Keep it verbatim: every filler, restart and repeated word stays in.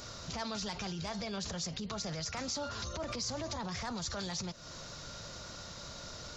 Damos la calidad de nuestros equipos de descanso porque solo trabajamos con las mejores.